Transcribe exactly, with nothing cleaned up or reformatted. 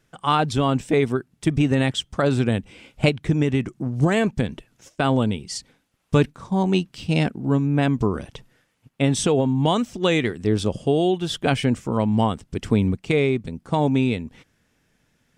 odds-on favorite to be the next president, had committed rampant felonies. But Comey can't remember it. And so a month later, there's a whole discussion for a month between McCabe and Comey and